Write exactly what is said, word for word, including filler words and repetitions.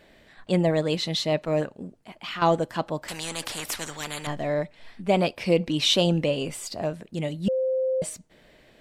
in the relationship or how the couple communicates with one another, then it could be shame-based of, you know, you